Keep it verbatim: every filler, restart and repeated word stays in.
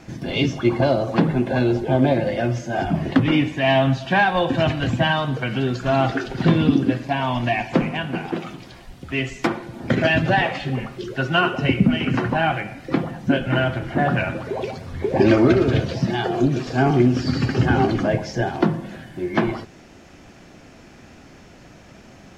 Space because they're composed primarily of sound. These sounds travel from the sound producer to the sound apprehender. This transaction does not take place without a certain amount of pleasure. In the world of sound, sounds sound like sound.